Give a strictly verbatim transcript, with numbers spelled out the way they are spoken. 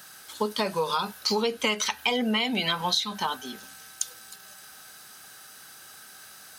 Protagoras pourrait être elle-même une invention tardive.